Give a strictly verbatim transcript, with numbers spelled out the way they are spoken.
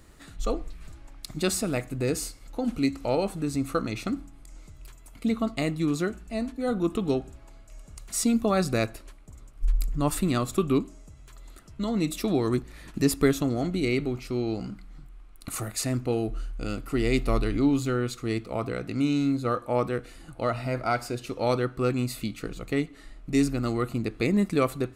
So just select this, complete all of this information, click on add user, and we are good to go. Simple as that. Nothing else to do. No need to worry. This person won't be able to, for example, uh, create other users, create other admins, or other, or have access to other plugins features. Okay, this is gonna work independently of the